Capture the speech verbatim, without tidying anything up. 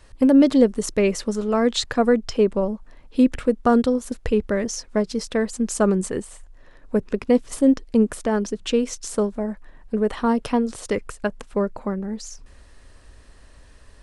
In the middle of the space was a large covered table, heaped with bundles of papers, registers and summonses, with magnificent inkstands of chased silver, and with high candlesticks at the four corners.